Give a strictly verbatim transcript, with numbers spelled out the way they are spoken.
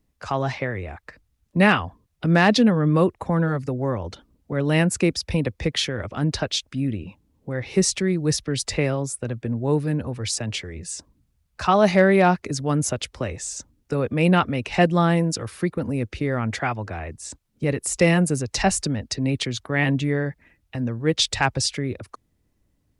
Kalahariak. Now, imagine a remote corner of the world where landscapes paint a picture of untouched beauty, where history whispers tales that have been woven over centuries. Kalahariak is one such place, though it may not make headlines or frequently appear on travel guides. Yet it stands as a testament to nature's grandeur and the rich tapestry of